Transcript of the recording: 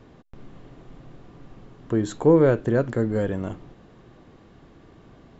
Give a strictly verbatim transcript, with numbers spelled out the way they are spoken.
поисковый отряд гагарина